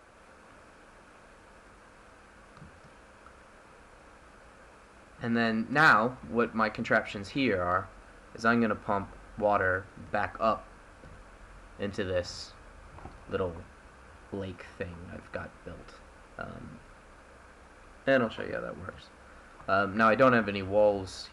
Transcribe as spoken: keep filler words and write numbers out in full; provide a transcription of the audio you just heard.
And then now what my contraptions here are is I'm going to pump water back up into this little lake thing I've got built. Um, and I'll show you how that works. Um, now I don't have any walls